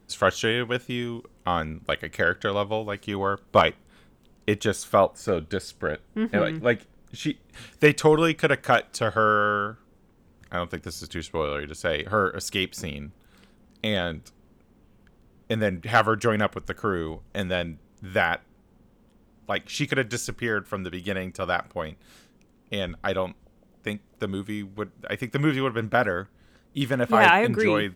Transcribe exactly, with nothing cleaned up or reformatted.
frustrated with you on like a character level like you were, but it just felt so disparate. Mm-hmm. And, like, like she, they totally could have cut to her. I don't think this is too spoilery to say her escape scene, and and then have her join up with the crew, and then that, like, she could have disappeared from the beginning till that point, and I don't think the movie would. I think the movie would have been better, even if yeah, I, I enjoyed